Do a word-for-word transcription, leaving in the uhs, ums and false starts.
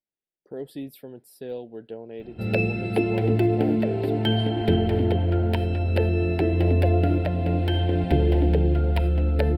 Proceeds from its sale were donated to the Women's World Military Service.